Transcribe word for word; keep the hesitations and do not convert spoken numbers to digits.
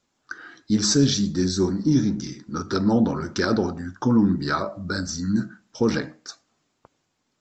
Il s'agit des zones irriguées, notamment dans le cadre du Columbia Basin Project.